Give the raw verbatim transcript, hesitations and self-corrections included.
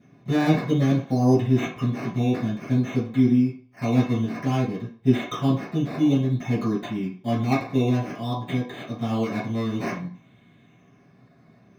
As the man followed his principles and sense of duty, however misguided, his constancy and integrity are not the less objects of our admiration.